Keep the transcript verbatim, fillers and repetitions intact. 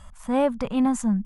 save the innocent.